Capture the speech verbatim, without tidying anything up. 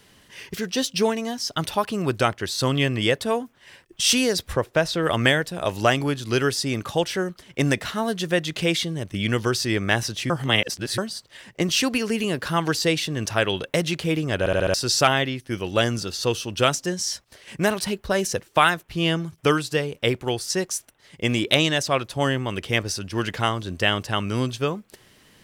If you're just joining us, I'm talking with Doctor Sonia Nieto. She is Professor Emerita of Language, Literacy, and Culture in the College of Education at the University of Massachusetts, and she'll be leading a conversation entitled Educating a Society Through the Lens of Social Justice, and that'll take place at five p.m. Thursday, April sixth, in the A and S Auditorium on the campus of Georgia College in downtown Milledgeville.